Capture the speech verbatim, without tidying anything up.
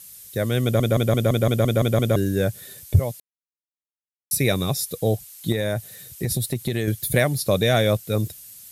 Ja, men med, med, med, med, med, med, med, med, med, med, vi pratade senast och eh, det som sticker ut främst då, det är ju att en